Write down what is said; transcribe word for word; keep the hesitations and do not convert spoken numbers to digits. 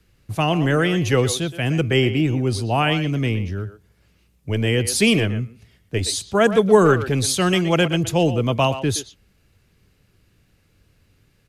found Mary and Joseph and the baby who was lying in the manger. When they had seen him, they spread the word concerning what had been told them about this